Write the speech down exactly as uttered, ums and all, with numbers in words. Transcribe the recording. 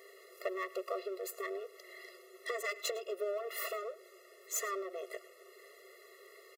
Carnatic or Hindustani, has actually evolved from Samaveda.